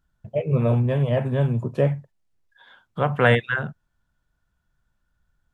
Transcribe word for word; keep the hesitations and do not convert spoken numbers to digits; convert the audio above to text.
Mình không nhớ nhã, tôi nhớ anh của Jack. Love Lane á.